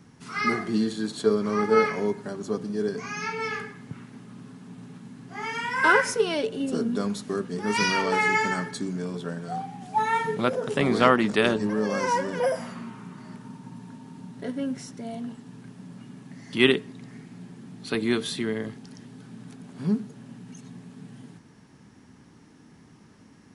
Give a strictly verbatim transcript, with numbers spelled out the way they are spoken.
The bee's just chilling over there. Oh crap, it's about to get it. I see it eating. It's a dumb scorpion. He doesn't realize he can have two meals right now. Well, that thing's oh, already dead. He realizes it. The thing's dead. Get it. It's like U F C right here. Hmm?